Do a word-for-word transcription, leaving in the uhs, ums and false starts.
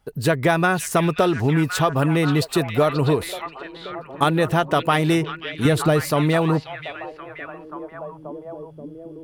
जग्गामा समतल भूमि छ भन्ने निश्चित गर्नुहोस्, अन्यथा तपाईँले यसलाई सम्म्याउनु